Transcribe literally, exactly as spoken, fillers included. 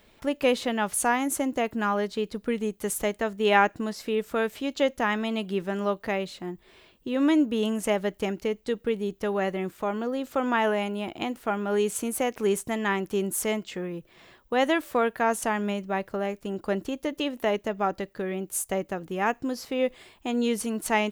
application of science and technology to predict the state of the atmosphere for a future time in a given location. Human beings have attempted to predict the weather informally for millennia and formally since at least the nineteenth century. Weather forecasts are made by collecting quantitative data about the current state of the atmosphere and using scientific